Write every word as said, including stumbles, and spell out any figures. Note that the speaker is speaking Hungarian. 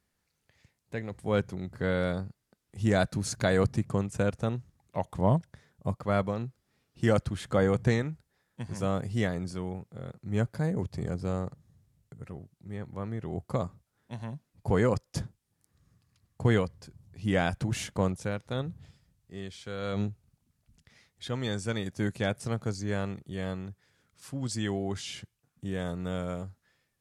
Tegnap voltunk uh, Hiatus Coyote koncerten. Aqua. Aquában. Hiatus Coyote-n. Uh-huh. Ez a hiányzó... Uh, mi a coyote? Az a... Ró, mi, valami róka? Uh-huh. Coyote. Coyote Hiatus koncerten. És, um, és amilyen zenét ők játszanak, az ilyen, ilyen fúziós, ilyen... Uh,